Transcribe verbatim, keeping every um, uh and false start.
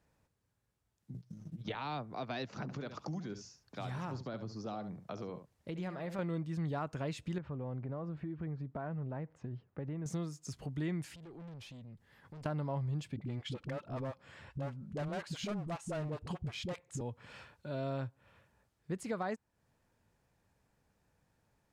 Ja, weil Frankfurt einfach gut ist. Gerade, ja. Das muss man einfach so sagen. Also, ey, die haben einfach nur in diesem Jahr drei Spiele verloren. Genauso viel übrigens wie Bayern und Leipzig. Bei denen ist nur das, das Problem, viele Unentschieden. Und dann auch im Hinspiel gegen Stuttgart. Aber da, da merkst du schon, was da in der Truppe steckt. So. Äh, witzigerweise